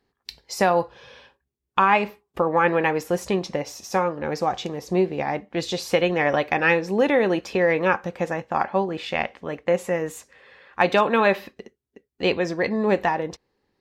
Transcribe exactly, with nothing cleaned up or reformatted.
So I, for one, when I was listening to this song, when I was watching this movie, I was just sitting there like, and I was literally tearing up because I thought, holy shit, like this is, I don't know if it was written with that intention